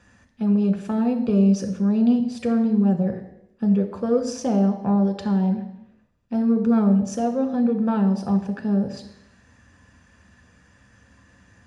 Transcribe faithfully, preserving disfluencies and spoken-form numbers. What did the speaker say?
and we had five days of rainy, stormy weather, under close sail all the time, and were blown several hundred miles off the coast.